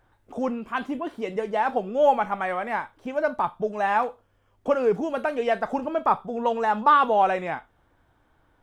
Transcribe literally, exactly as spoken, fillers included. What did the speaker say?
คุณพันทิปก็เขียนเยอะแยะผมโง่มาทำไมวะเนี่ยคิดว่าจะปรับปรุงแล้วคนอื่นพูดมันตั้งเยอะแยะแต่คุณก็ไม่ปรับปรุงโรงแรมบ้าบออะไรเนี่ย